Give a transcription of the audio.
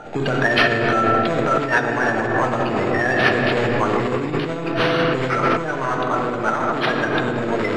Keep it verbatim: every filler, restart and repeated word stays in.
Kutatásaikat tudatosságban annak idején elsőként van indulítva, és a folyamat azon már azt hiszem tudni, hogy